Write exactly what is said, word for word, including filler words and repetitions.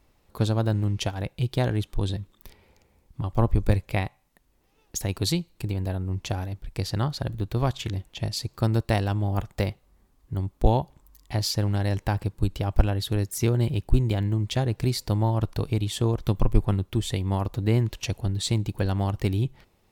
cosa vado ad annunciare? E Chiara rispose: ma proprio perché stai così che devi andare ad annunciare, perché sennò sarebbe tutto facile. Cioè, secondo te la morte non può essere una realtà che poi ti apre la risurrezione e quindi annunciare Cristo morto e risorto proprio quando tu sei morto dentro, cioè quando senti quella morte lì?